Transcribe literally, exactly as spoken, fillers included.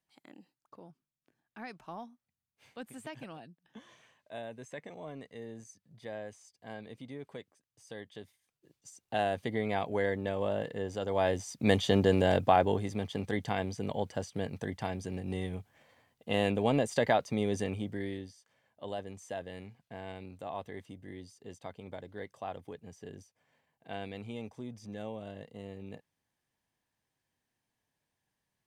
And cool. All right, Paul. What's the second one? Uh, the second one is just um, if you do a quick search of uh, figuring out where Noah is otherwise mentioned in the Bible. He's mentioned three times in the Old Testament and three times in the New. And the one that stuck out to me was in Hebrews eleven seven. Um, the author of Hebrews is talking about a great cloud of witnesses. Um, and he includes Noah in